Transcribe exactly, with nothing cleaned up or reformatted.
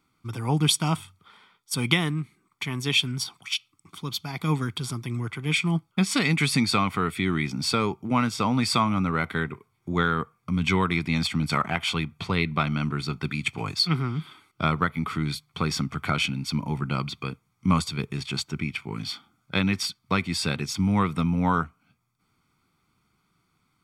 with their older stuff. So again, transitions, whoosh, flips back over to something more traditional. It's an interesting song for a few reasons. So one, it's the only song on the record where a majority of the instruments are actually played by members of the Beach Boys. Mm-hmm. Uh, Wrecking Crews play some percussion and some overdubs, but most of it is just the Beach Boys. And it's, like you said, it's more of the more